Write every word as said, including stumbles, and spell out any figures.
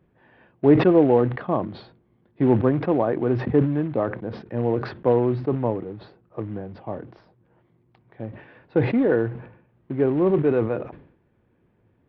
Wait till the Lord comes. He will bring to light what is hidden in darkness and will expose the motives of men's hearts. Okay, so here we get a little bit of a